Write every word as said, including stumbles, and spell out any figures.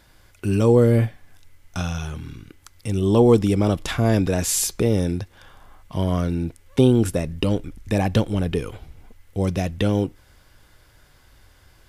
lower um, and lower the amount of time that I spend on things that don't that I don't want to do, or that don't